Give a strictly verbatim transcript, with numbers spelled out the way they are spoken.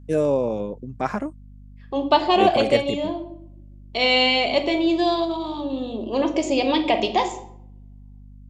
¿Sido un pájaro? Un pájaro De he cualquier tipo. tenido, eh, he tenido mm, unos que se llaman catitas.